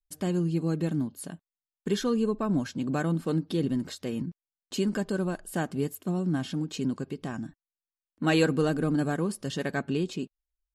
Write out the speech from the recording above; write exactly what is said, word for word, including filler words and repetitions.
заставил его обернуться. Пришел его помощник, барон фон Кельвингштейн, чин которого соответствовал нашему чину капитана. Майор был огромного роста, широкоплечий,